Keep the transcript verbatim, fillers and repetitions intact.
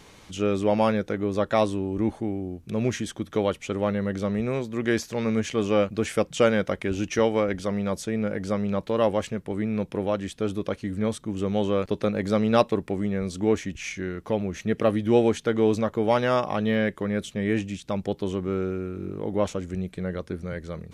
że złamanie tego zakazu ruchu no, musi skutkować przerwaniem egzaminu. Z drugiej strony myślę, że doświadczenie takie życiowe, egzaminacyjne egzaminatora właśnie powinno prowadzić też do takich wniosków, że może to ten egzaminator powinien zgłosić komuś nieprawidłowość tego oznakowania, a nie koniecznie jeździć tam po to, żeby ogłaszać wyniki negatywne egzaminu.